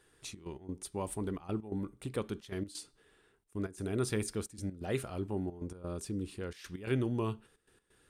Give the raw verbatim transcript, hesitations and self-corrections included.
und zwar von dem Album Kick Out the Jams von neunzehnhunderteinundsechzig aus diesem Live-Album und eine ziemlich schwere Nummer.